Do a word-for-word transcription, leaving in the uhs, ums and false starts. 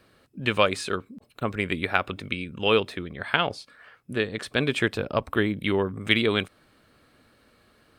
device or company that you happen to be loyal to in your house, the expenditure to upgrade your video in